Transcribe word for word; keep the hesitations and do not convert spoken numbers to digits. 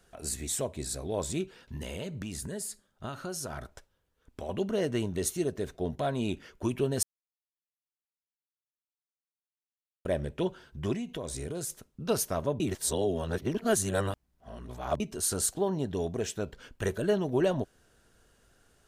с високи залози не е бизнес, а хазарт. По-добре е да инвестирате в компании, които не са времето, дори този ръст да става бирцована на зелена. Онова бит са склонни да обръщат прекалено голямо